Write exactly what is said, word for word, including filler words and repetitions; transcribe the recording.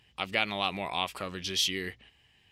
I've gotten a lot more off coverage this year.